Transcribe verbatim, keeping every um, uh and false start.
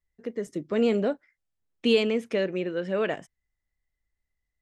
que te estoy poniendo, tienes que dormir doce horas.